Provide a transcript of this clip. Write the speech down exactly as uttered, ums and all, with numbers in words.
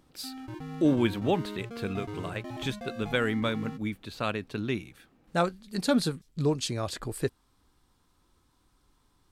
always wanted it to look like, just at the very moment we've decided to leave. Now, in terms of launching Article fifty,